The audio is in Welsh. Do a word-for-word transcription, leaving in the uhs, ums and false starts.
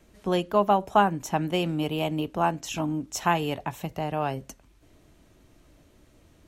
Gofal plant am ddim i rieni blant rhwng tair a phedair oed.